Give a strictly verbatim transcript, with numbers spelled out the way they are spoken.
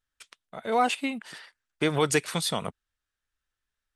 Eu acho que eu vou dizer que funciona.